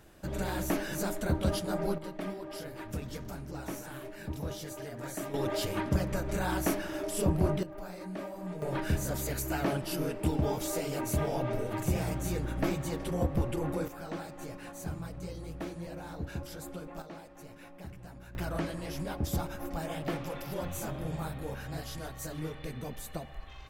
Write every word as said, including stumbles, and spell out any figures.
Завтра точно будет лучше, выебан глаза, твой счастливый случай. В этот раз все будет по-иному, со всех сторон чует улов, сеет злобу. Где один видит робу, другой в халате, самодельный генерал в шестой палате. Как там корона не жмет, все в порядке, вот-вот за бумагу начнется лютый гоп-стоп.